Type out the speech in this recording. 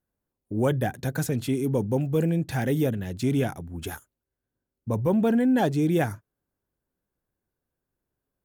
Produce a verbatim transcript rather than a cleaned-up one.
wadda ta kasance babban birnin tarayyar Najeriya Abuja. Babban birnin Najeriya